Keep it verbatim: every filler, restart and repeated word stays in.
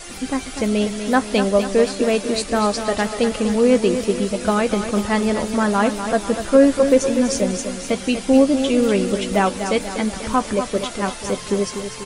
To me, nothing will persuade Eustace that I think him worthy to be the guide and companion of my life, but the proof of his innocence, that before the jury which doubts it, and the public which doubts it to this